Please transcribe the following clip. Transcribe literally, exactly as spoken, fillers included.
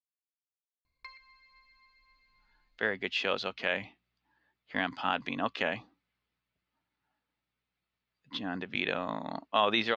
Very good shows. Okay. Here on Podbean. Okay. John DeVito. Oh, these are